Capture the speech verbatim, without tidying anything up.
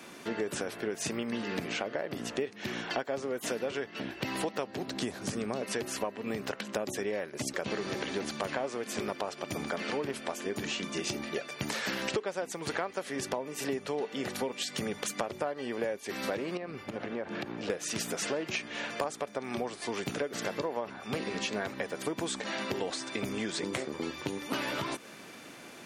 двигается вперед семимильными шагами, и теперь, оказывается, даже фотобудки занимаются этой свободной интерпретацией реальности, которую мне придется показывать на паспортном контроле в последующие десять лет. Что касается музыкантов и исполнителей, то их творческими паспортами являются их творения. Например, для Sister Sledge паспортом может служить трек, с которого мы и начинаем этот выпуск «Lost in Music».